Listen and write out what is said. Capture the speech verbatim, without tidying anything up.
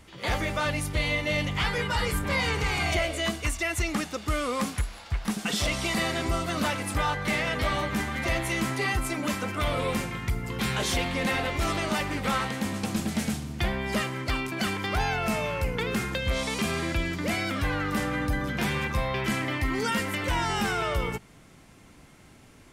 Everybody's spinning, everybody's spinning. Kenton is dancing with the broom, a shaking and a moving like it's rock and roll. Dancing, dancing with the broom, a shaking and a moving like we rock.